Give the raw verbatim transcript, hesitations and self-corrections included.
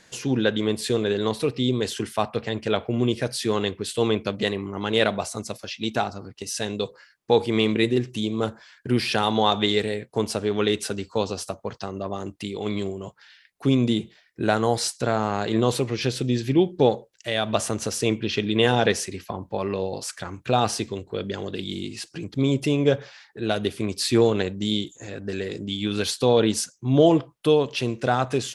sulla dimensione del nostro team e sul fatto che anche la comunicazione in questo momento avviene in una maniera abbastanza facilitata, perché essendo pochi membri del team riusciamo a avere consapevolezza di cosa sta portando avanti ognuno. Quindi la nostra, il nostro processo di sviluppo è abbastanza semplice e lineare, si rifà un po' allo Scrum classico in cui abbiamo degli sprint meeting, la definizione di, eh, delle, di user stories molto centrate